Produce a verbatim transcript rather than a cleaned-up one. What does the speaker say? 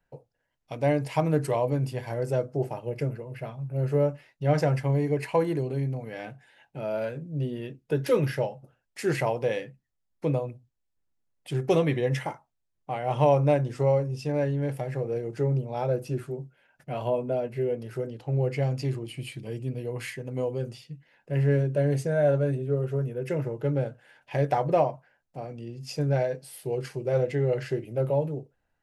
啊，但是他们的主要问题还是在步伐和正手上。就是说，你要想成为一个超一流的运动员，呃，你的正手至少得不能，就是不能比别人差啊。然后，那你说你现在因为反手的有这种拧拉的技术，然后那这个你说你通过这样技术去取得一定的优势，那没有问题。但是，但是现在的问题就是说，你的正手根本还达不到啊，你现在所处在的这个水平的高度。